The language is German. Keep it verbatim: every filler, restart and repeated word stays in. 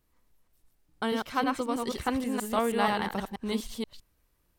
Und ich kann sowas, ich kann diese Storyline einfach nicht